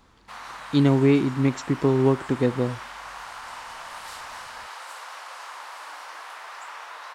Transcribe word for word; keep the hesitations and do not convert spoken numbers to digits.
In a way, it makes people work together.